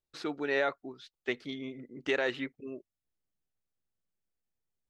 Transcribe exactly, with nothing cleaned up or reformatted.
seu boneco, tem que interagir com.